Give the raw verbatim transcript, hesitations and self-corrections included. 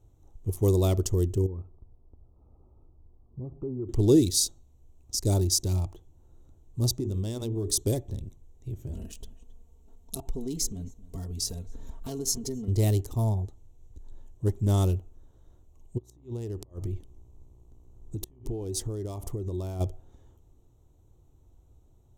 before the laboratory door. Must be your police. Scotty stopped. Must be the man they were expecting, he finished. A policeman, Barbie said. I listened in when Daddy called. Rick nodded. We'll see you later, Barbie. The two boys hurried off toward the lab.